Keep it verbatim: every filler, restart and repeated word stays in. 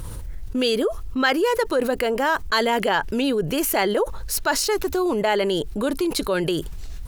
మీరు మర్యాదపూర్వకంగా అలాగా మీ ఉద్దేశాల్లో స్పష్టతతో ఉండాలని గుర్తుంచుకోండి.